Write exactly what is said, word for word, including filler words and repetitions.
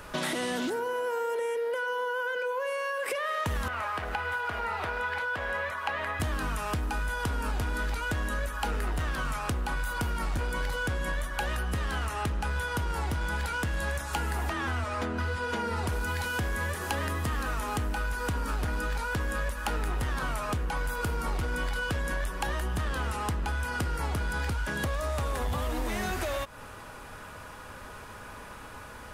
And on and on we'll go.